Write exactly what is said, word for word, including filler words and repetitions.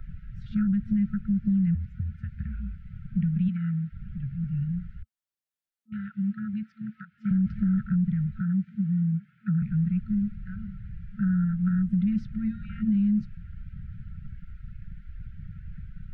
Všeobecné fakultní nemocnice Praha. Dobrý den. Dobrý den. Je onkologickou pacientku Andreu Chaloupkovou. Ahoj Andrejko. A vás dvě spojuje nejen